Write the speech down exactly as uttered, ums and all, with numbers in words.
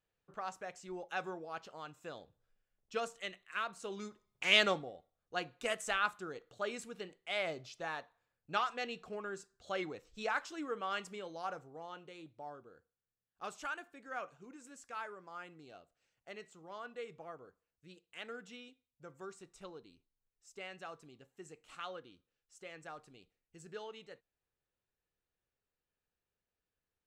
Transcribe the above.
prospects you will ever watch on film. Just an absolute animal. Like, gets after it, plays with an edge that not many corners play with. He actually reminds me a lot of Rondé Barber. I was trying to figure out, who does this guy remind me of? And it's Rondé Barber. The energy, the versatility stands out to me. The physicality stands out to me. His ability to